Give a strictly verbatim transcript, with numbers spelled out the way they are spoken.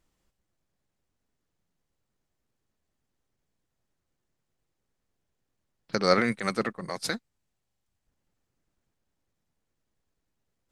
Saludar a alguien que no te reconoce.